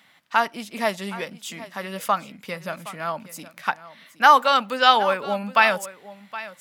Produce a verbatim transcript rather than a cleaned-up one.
他一一开始就是远距，他就是放影片上去，然后我们自己看。然后我根本不知道我我们班有